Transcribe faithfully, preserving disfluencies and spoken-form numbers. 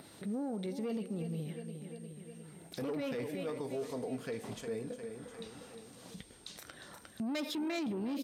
Oeh, dit wil ik niet meer. En de omgeving, welke rol kan de omgeving spelen? Met je meedoen.